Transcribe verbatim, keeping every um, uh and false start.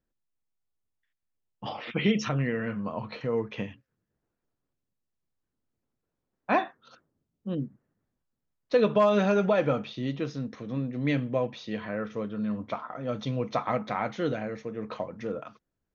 哦，非常原人嘛，OK OK。哎，嗯，这个包它的外表皮就是普通的就面包皮，还是说就那种炸要经过炸炸制的，还是说就是烤制的？